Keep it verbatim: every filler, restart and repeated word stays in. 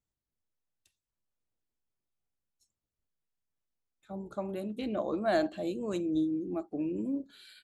không không đến cái nỗi mà thấy người nhìn, nhưng mà cũng